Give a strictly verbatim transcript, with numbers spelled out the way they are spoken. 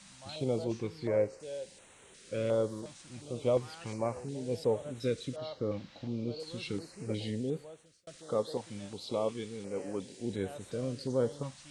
Ich finde so, dass wir halt ähm, einen Fünfjahresplan machen, was auch ein sehr typisch für kommunistisches Regime ist. Gab es auch in Jugoslawien, in der U- UdSSR und so weiter.